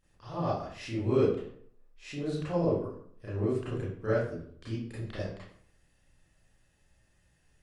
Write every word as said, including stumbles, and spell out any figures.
Ah, she would. She was a Tolliver, and Ruth took a breath of deep content.